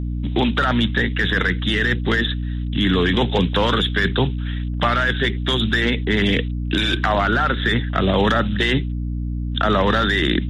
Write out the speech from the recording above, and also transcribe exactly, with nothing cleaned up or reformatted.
un trámite que se requiere, pues, y lo digo con todo respeto, para efectos de eh, avalarse a la hora de a la hora de